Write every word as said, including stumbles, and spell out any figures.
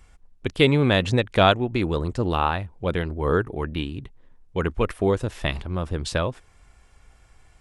But can you imagine that God will be willing to lie, whether in word or deed, or to put forth a phantom of himself?